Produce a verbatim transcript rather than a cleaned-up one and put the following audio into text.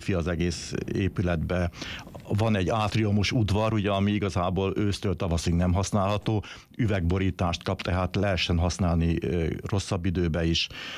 fi az egész épületbe. Van egy átriumos udvar, ugye, ami igazából ősztől tavaszig nem használható, üvegborítást kap, tehát lehessen használni rosszabb időben is.